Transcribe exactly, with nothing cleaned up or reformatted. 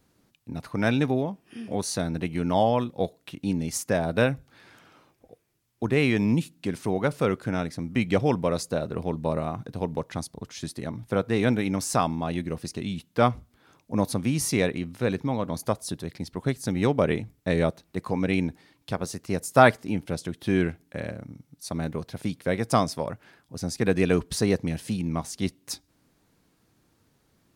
nationell nivå och sen regional och inne i städer. Och det är ju en nyckelfråga för att kunna liksom bygga hållbara städer och hållbara, ett hållbart transportsystem. För att det är ju ändå inom samma geografiska yta. Och något som vi ser i väldigt många av de stadsutvecklingsprojekt som vi jobbar i är ju att det kommer in kapacitetsstarkt infrastruktur eh, som är då Trafikverkets ansvar. Och sen ska det dela upp sig i ett mer finmaskigt